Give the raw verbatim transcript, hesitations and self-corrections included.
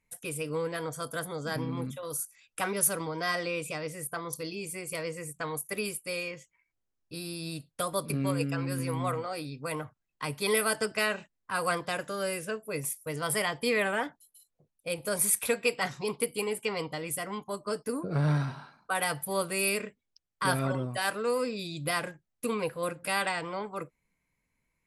que según a nosotras nos dan Mm, muchos cambios hormonales y a veces estamos felices y a veces estamos tristes y todo tipo de cambios de humor, mm, ¿no? Y bueno, ¿a quién le va a tocar aguantar todo eso? Pues, pues va a ser a ti, ¿verdad? Entonces creo que también te tienes que mentalizar un poco tú ah, para poder claro. afrontarlo y dar tu mejor cara, ¿no? Porque